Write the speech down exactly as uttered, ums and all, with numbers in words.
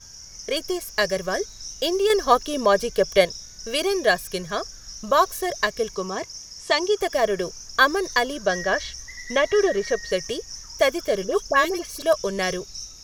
Riteish Agarwal, Indian hockey మాజీ captain Viren Rasquinha, boxer Akhil Kumar, సంగీతకారుడు Aman Ali Bangash, నటుడు రిషబ్ శెట్టి తదితరులు ప్యానలిస్టుల్లో ఉన్నారు.